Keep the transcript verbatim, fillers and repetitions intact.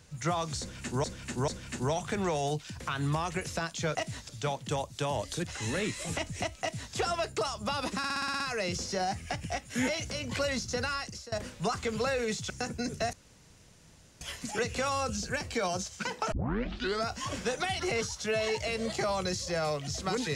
drugs, rock, rock, rock and roll, and Margaret Thatcher, dot, dot, dot. Good grief. twelve o'clock, Bob Harris. Uh, it includes tonight's uh, Black and Blues. records, records that made history in Cornerstone. Smashing.